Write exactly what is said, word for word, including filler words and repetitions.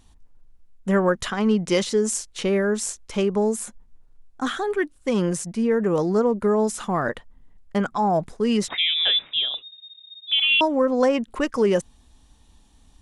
There were tiny dishes, chairs, tables, a hundred things dear to a little girl's heart, and all pleased. All were laid quickly aside.